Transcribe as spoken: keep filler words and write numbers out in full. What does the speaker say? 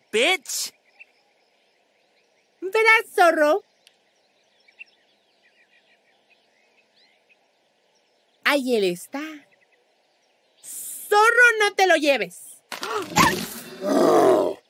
bitch! Verás, zorro. Ahí él está. Zorro, no te lo lleves.